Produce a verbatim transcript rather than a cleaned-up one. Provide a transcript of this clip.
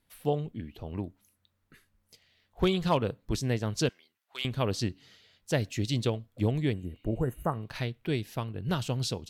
风雨同路。婚姻靠的不是那张证明，婚姻靠的是在绝境中永远也不会放开对方的那双手，